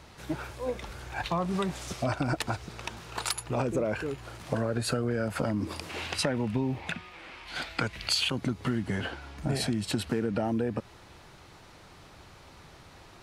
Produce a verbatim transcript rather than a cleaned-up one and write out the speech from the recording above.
Alrighty, so we have um, Sable Bull. That shot looked pretty good. I yeah. see he's just bedded down there, but